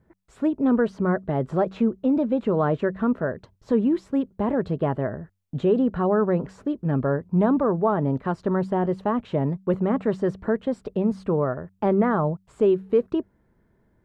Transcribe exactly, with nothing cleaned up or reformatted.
Sleep Number smart beds let you individualize your comfort, so you sleep better together. J D Power ranks Sleep Number number one in customer satisfaction with mattresses purchased in-store. And now, save fifty percent